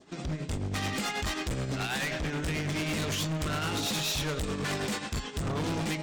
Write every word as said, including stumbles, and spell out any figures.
Like the radio show, hold me